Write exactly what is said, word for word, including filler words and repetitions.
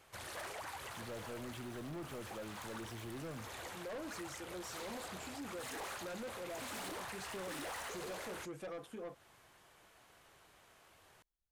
Tu vas pas aimer chez les animaux, tu vas, tu vas, tu vas laisser chez les hommes. Non, c'est, c'est, c'est vraiment ce que tu dis, quoi. Ma meuf, elle a un truc de testostérone. Je veux faire quoi? Je veux faire un truc... Un...